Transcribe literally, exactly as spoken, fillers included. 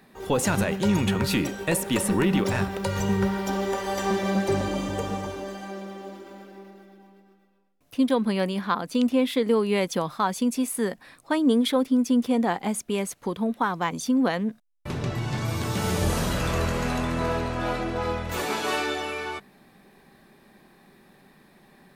或下载应用程序 S B S Radio App。听众朋友你好，今天是六月九号星期四，欢迎您收听今天的 S B S 普通话晚新闻。